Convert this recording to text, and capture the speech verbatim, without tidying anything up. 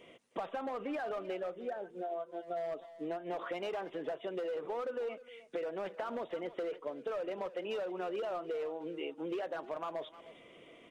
Pasamos días donde los días no, no, nos, no, nos generan sensación de desborde, pero no estamos en ese descontrol. Hemos tenido algunos días donde un, un día transformamos